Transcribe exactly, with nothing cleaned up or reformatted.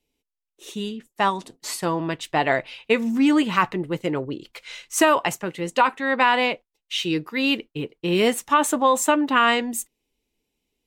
He felt so much better. It really happened within a week. So I spoke to his doctor about it. She agreed it is possible sometimes.